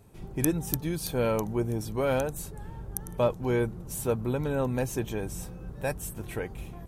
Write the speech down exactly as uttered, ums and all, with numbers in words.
He didn't seduce her with his words, but with subliminal messages. That's the trick.